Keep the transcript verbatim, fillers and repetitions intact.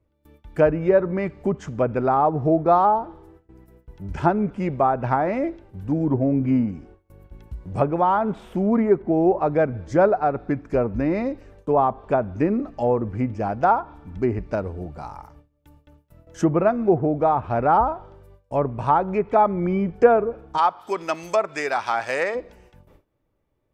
Career में कुछ बदलाव होगा, धन की बाधाएं दूर होंगी। भगवान सूर्य को अगर जल अर्पित कर दें तो आपका दिन और भी ज्यादा बेहतर होगा। शुभ रंग होगा हरा और भाग्य का मीटर आपको नंबर दे रहा है